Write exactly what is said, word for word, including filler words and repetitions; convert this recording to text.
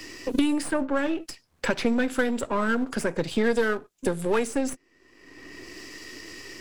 being so bright, touching my friend's arm because I could hear their, their voices.